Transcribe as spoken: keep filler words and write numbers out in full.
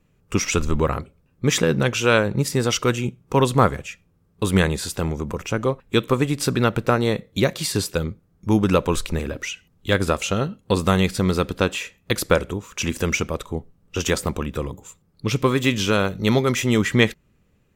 tuż przed wyborami. Myślę jednak, że nic nie zaszkodzi porozmawiać o zmianie systemu wyborczego i odpowiedzieć sobie na pytanie, jaki system byłby dla Polski najlepszy. Jak zawsze o zdanie chcemy zapytać ekspertów, czyli w tym przypadku rzecz jasna politologów. Muszę powiedzieć, że nie mogłem się nie uśmiechnąć,